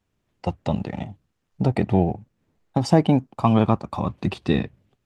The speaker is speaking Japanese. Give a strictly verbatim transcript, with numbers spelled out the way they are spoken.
だったんだよね。だけど、なんか最近考え方変わってきて、